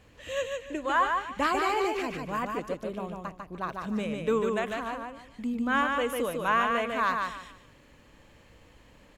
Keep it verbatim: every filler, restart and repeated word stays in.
หรือว่าได้ได้เลยค่ะเดี๋ยวว่าเดี๋ยวจะไปลองตัดกุหลาบเขมรดูนะคะดีมากเลยสวยมากเลยค่ะ